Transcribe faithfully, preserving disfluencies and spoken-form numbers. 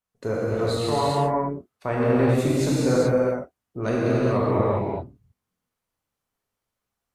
The restaurant finally fixed the lighting problem.